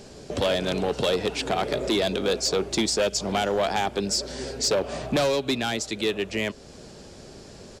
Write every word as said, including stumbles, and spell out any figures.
play, and then we'll play Hitchcock at the end of it. So two sets no matter what happens. So no, it'll be nice to get a jam.